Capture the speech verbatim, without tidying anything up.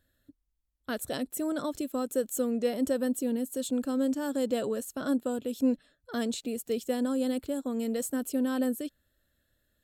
Als Reaktion auf die Fortsetzung der interventionistischen Kommentare der U S-Verantwortlichen, einschließlich der neuen Erklärungen des Nationalen Sicherheitsrats,